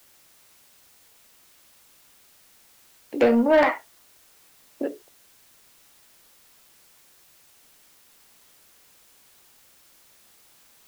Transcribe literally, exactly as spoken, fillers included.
Đúng rồi ạ.